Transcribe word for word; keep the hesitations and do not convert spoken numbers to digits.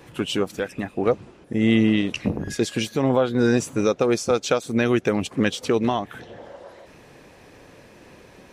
включи в тях някога. И са изключително важни за един състезател и са част от неговите мечти от малък.